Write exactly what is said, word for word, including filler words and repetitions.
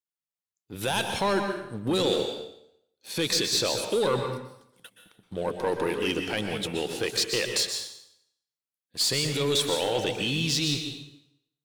that part will fix itself, or more appropriately, the penguins will fix it. The same goes for all the easy